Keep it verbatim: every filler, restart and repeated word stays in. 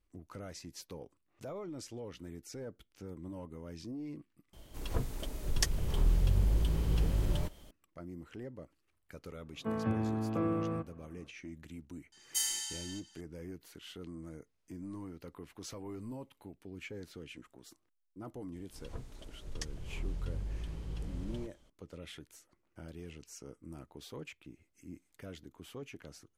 украсить стол. Довольно сложный рецепт, много возни. Помимо хлеба, который обычно используется, там можно добавлять еще и грибы. И они придают совершенно иную такую вкусовую нотку. Получается очень вкусно. Напомню рецепт, что щука не потрошится, а режется на кусочки. И каждый кусочек